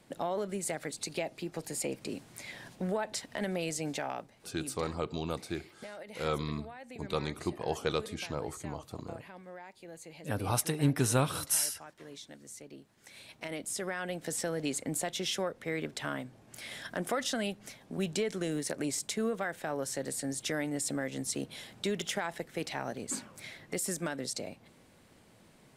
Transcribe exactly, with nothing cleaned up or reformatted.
All of these efforts to get people to safety. What an amazing job. Zweieinhalb Monate ähm, und dann den Club auch relativ schnell aufgemacht haben. Ja, ja, du hast ja ihm gesagt, and its surrounding facilities in such a short period of time. Unfortunately, we did lose at least two of our fellow citizens during this emergency due to traffic fatalities. This is Mother's Day.